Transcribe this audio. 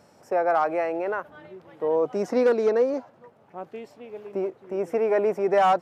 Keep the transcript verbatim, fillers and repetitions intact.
से अगर आगे आएंगे ना तो तीसरी गली है ना ये? हाँ तीसरी गली। ती, तीसरी गली सीधे आज